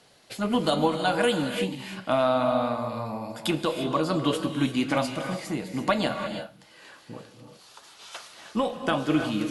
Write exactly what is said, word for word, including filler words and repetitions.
Ну да, можно ограничить э, каким-то образом доступ людей транспортных средств. Ну понятно. Вот. Ну, там другие.